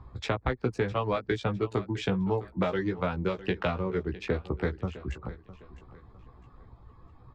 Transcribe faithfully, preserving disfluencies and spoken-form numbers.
چپک تا تهران باید بشم دو تا گوش مفت برای وندار که قراره به چرت و پرتاش گوش کنم.